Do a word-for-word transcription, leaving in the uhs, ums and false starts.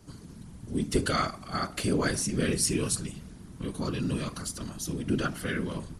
we take our, our K Y C very seriously. We call them know your customer. So we do that very well.